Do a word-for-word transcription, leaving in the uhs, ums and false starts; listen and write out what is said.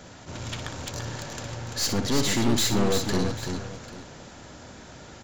Смотреть фильм «Снова ты».